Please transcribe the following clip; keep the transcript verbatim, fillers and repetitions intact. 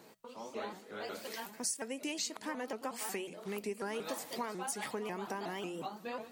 Os fyddi di eisiau paned o goffi, wnei di ddweud wrth plant i chwilio amdana i.